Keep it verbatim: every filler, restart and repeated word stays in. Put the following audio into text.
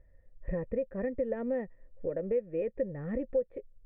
ராத்திரி கரண்ட் இல்லாம உடம்பே வேத்து நாரி போச்சு.